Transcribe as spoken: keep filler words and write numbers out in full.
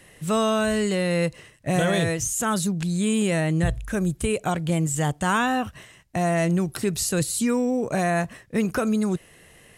vol, euh, ben oui. sans oublier euh, notre comité organisateur, euh, nos clubs sociaux, euh, une communauté